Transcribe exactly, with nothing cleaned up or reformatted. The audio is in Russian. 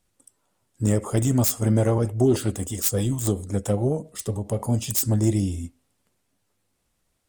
Необходимо сформировать больше таких союзов для того, чтобы покончить с малярией.